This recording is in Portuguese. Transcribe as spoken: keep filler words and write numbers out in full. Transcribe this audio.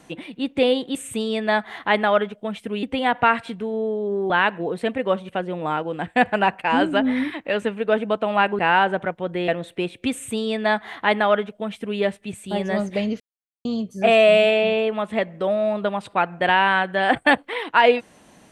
E tem piscina, aí na hora de construir tem a parte do lago. Eu sempre gosto de fazer um lago na, na casa. Uhum. Eu sempre gosto de botar um lago em casa pra poder uns peixes. Piscina, aí na hora de construir as Faz piscinas. umas bem diferentes, assim. É, umas redondas, umas quadradas. Aí